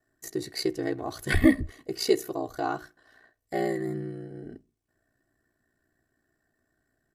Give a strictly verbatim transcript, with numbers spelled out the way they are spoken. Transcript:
Dus ik zit er helemaal achter. Ik zit vooral graag. En